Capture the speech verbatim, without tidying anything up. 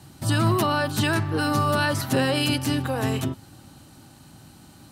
To watch your blue eyes fade to gray.